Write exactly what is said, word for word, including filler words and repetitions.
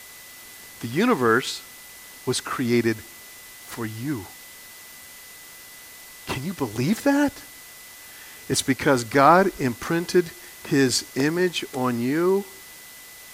The universe was created for you. Can you believe that? It's because God imprinted his image on you